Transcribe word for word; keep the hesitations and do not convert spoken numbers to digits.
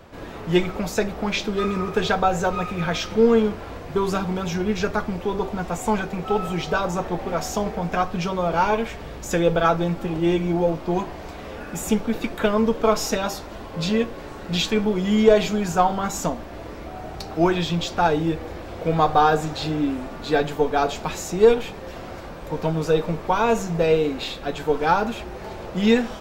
E ele consegue construir a minuta já baseado naquele rascunho, ver os argumentos jurídicos, já está com toda a documentação, já tem todos os dados, a procuração, o contrato de honorários celebrado entre ele e o autor, e simplificando o processo de distribuir e ajuizar uma ação. Hoje a gente está aí com uma base de, de advogados parceiros, contamos aí com quase dez advogados, e